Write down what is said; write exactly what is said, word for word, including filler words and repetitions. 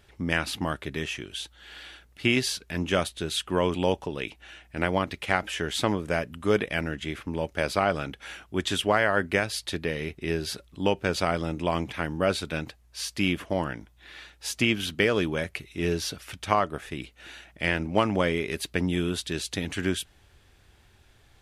mass market issues. Peace and justice grow locally, and I want to capture some of that good energy from Lopez Island, which is why our guest today is Lopez Island longtime resident Steve Horn. Steve's bailiwick is photography, and one way it's been used is to introduce